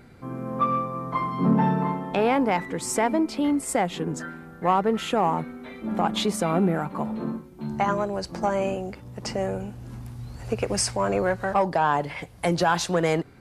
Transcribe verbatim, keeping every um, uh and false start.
And after seventeen sessions, Robin Shaw thought she saw a miracle. Alan was playing a tune. I think it was Swanee River. Oh, God. And Josh went in.